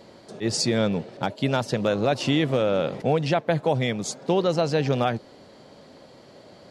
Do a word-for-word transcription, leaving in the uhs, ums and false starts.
Esse ano, aqui na Assembleia Legislativa, onde já percorremos todas as regionais